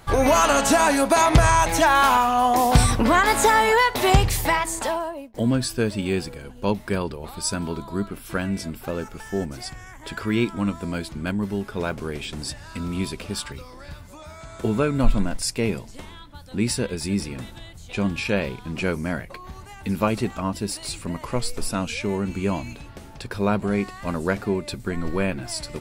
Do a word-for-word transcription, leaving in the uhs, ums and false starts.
Wanna tell you about my town. Wanna tell you a big fat story. Almost thirty years ago, Bob Geldof assembled a group of friends and fellow performers to create one of the most memorable collaborations in music history. Although not on that scale, Lisa Azizian, John Shea and Joe Merrick invited artists from across the South Shore and beyond to collaborate on a record to bring awareness to the